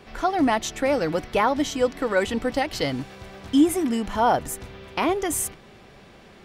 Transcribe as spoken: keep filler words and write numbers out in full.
color-matched trailer with GalvaShield corrosion protection, easy lube hubs, and a